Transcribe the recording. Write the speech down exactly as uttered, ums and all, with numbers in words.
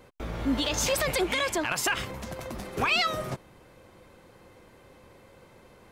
네가 시선 좀 끌어줘. 알았어. 와요.